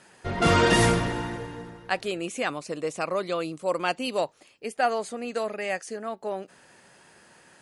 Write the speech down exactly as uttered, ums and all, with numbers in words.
Aquí iniciamos el desarrollo informativo. Estados Unidos reaccionó con